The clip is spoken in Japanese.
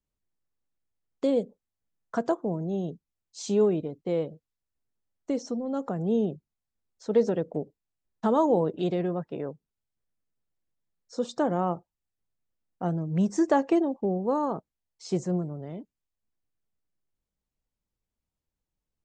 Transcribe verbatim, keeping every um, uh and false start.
で、片方に塩入れて、で、その中に、それぞれこう、卵を入れるわけよ。そしたら、あの、水だけの方は沈むのね。